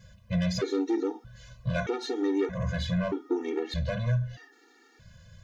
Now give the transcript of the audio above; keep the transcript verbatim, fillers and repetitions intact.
En este sentido, la clase media profesional universitaria